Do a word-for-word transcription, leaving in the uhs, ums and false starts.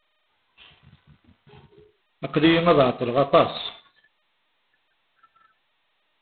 Aql-iyi ad ɛeṭṭleɣ aṭas.